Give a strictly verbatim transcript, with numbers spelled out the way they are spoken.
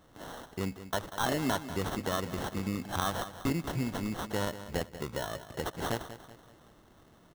Denn aus allen Marken, die Sie gerade beschrieben haben, intensiv der Wettbewerb. Das Geschäft